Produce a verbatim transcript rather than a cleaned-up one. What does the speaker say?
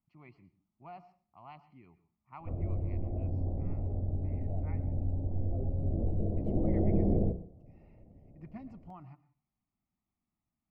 situation. Wes, I'll ask you, how would you have handled this? Oh, man, I... It's weird because it, it depends upon how...